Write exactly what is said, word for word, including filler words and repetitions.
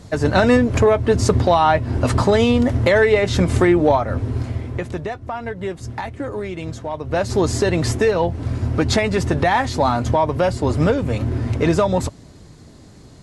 As an uninterrupted supply of clean, aeration-free water. If the depth finder gives accurate readings while the vessel is sitting still, but changes to dash lines while the vessel is moving, it is almost